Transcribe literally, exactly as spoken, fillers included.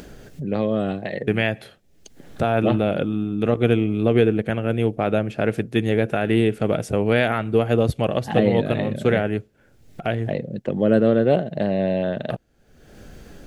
اللي هو سمعته، بتاع ال- صح. الراجل الابيض اللي كان غني وبعدها مش عارف الدنيا جت عليه فبقى سواق عند واحد اسمر اصلا وهو ايوه كان ايوه عنصري ايوه عليه. ايوه. ايوه طب ولا ده ولا ده آه